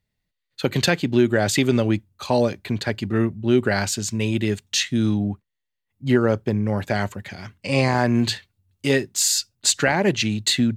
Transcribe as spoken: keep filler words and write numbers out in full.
So Kentucky bluegrass, even though we call it Kentucky bluegrass, is native to Europe and North Africa. And its strategy to